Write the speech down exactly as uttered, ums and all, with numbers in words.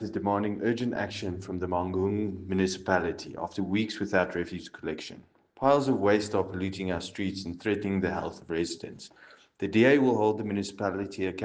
is demanding urgent action from the Mangaung municipality after weeks without refuse collection. Piles of waste are polluting our streets and threatening the health of residents. The D A will hold the municipality accountable